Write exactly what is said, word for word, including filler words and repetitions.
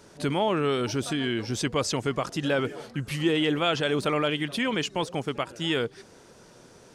Exactement, je ne sais, je sais pas si on fait partie de la, du plus vieil élevage et aller au salon de l'agriculture, mais je pense qu'on fait partie... Euh,